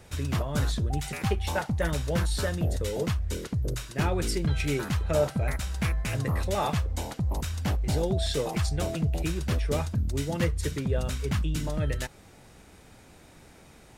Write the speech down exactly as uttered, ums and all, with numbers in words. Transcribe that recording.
B minor, so we need to pitch that down one semitone. Now it's in G, perfect. And the clap is also, it's not in key of the track. We want it to be um, in E minor now.